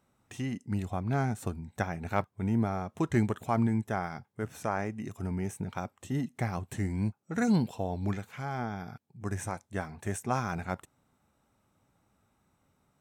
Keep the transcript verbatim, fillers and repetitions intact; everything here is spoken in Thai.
ที่มีความน่าสนใจนะครับวันนี้มาพูดถึงบทความหนึ่งจากเว็บไซต์ The Economist นะครับที่กล่าวถึงเรื่องของมูลค่าบริษัทอย่าง Tesla นะครับ